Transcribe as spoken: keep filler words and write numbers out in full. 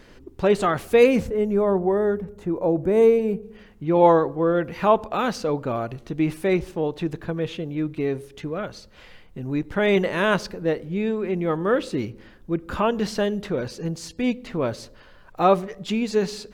place our faith in your word, to obey your word. Help us, O God, to be faithful to the commission you give to us. And we pray and ask that you, in your mercy, would condescend to us and speak to us of Jesus